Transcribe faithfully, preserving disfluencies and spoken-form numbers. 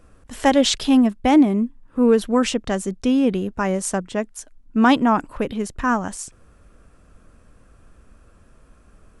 The fetish king of Benin, who was worshipped as a deity by his subjects, might not quit his palace.